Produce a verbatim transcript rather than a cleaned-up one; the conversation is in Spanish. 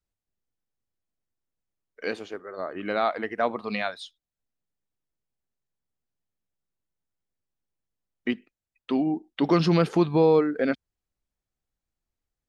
Eso sí es verdad. Y le da, le quita oportunidades. ¿Y tú, tú consumes fútbol en